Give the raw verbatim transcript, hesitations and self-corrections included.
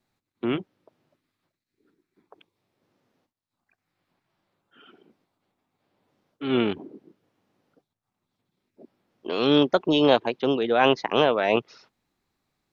Ừ. Ừ. Ừ, tất nhiên là phải chuẩn bị đồ ăn sẵn rồi bạn.